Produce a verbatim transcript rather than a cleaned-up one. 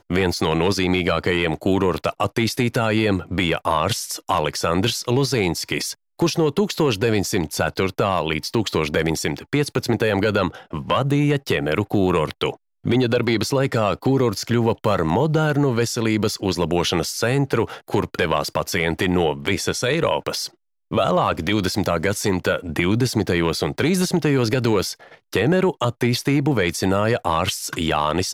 Viens no nozīmīgākajiem kurorta attīstītājiem bija ārsts Aleksandrs Luzīnskis, kurš no tūkstoš deviņsimt ceturtā līdz tūkstoš deviņsimt piecpadsmitajam gadam vadīja Ķemeru kurortu. Viņa darbības laikā kurorts kļuva par modernu veselības uzlabošanas centru, kur devās pacienti no visas Eiropas. Vēlāk divdesmitā gadsimta divdesmitajos un trīsdesmitajos gados Ķemeru attīstību veicināja ārsts Jānis